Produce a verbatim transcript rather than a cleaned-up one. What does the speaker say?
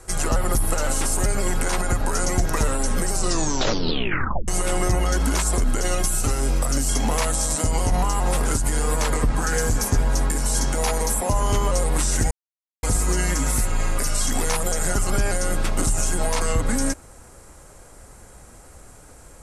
Driving a fast, a brand new damn in a brand new bag. Niggas ain't real. Niggas ain't living like this, so damn shame. I need some oxygen, little mama. Let's get her the bread. If she don't wanna fall in love, but she wanna sleep. If she wearing her hands in the air, this what she wanna be.